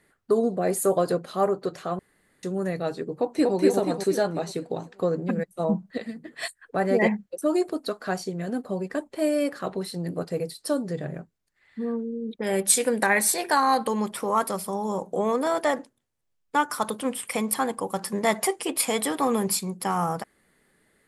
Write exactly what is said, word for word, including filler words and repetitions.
너무 맛있어가지고 바로 또 다음 주문해가지고 커피 커피 거기서만 두 잔 마시고 왔거든요. 그래서 만약에 네. 서귀포 쪽 가시면은 거기 카페 가보시는 거 되게 추천드려요. 음, 네, 지금 날씨가 너무 좋아져서 어느 데나 가도 좀 괜찮을 것 같은데 특히 제주도는 진짜